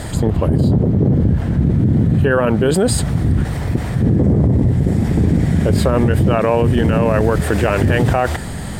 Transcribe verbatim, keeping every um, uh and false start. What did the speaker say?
Interesting place. Here on business, as some, if not all of you know, I work for John Hancock